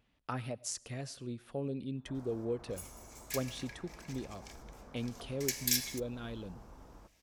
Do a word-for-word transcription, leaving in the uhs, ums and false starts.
I had scarcely fallen into the water when she took me up and carried me to an island.